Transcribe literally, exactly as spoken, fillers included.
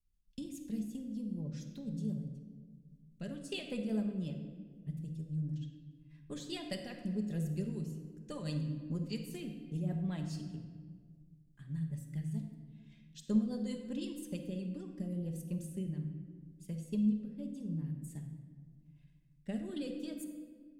и спросил его, что делать. «Поручи это дело мне», — ответил юноша. «Уж я-то как-нибудь разберусь, кто они, мудрецы или обманщики». А надо сказать, что молодой принц, хотя и был королевским сыном, совсем не походил на отца. Король-отец